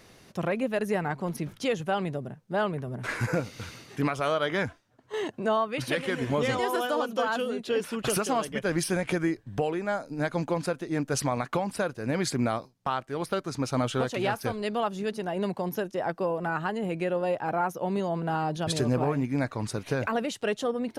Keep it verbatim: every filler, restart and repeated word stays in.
To reggae verzia na konci tiež veľmi dobre, veľmi dobre. Ty máš rada reggae? No, vieš čo, niekedy, nie, nie, sa z toho zblázni. Čo, čo je súčasťou Chcel som vás spýtať, vy ste niekedy boli na nejakom koncerte í em té Smile? Na koncerte, nemyslím na party, lebo stretli sme sa na všelijakých akciách. Ja som nebola v živote na inom koncerte ako na Hane Hegerovej a raz omylom na Jamiroquai. Ešte neboli nikdy na koncerte? Ale vieš prečo? Lebo my k